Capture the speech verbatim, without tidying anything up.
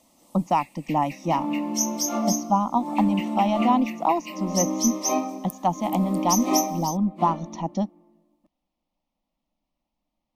und sagte gleich ja. Es war auch an dem Freier gar nichts auszusetzen, als dass er einen ganz blauen Bart hatte